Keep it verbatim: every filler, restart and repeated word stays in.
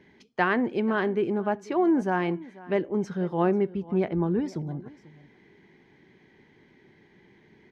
dann immer an der Innovation sein, weil unsere Räume bieten ja immer Lösungen an.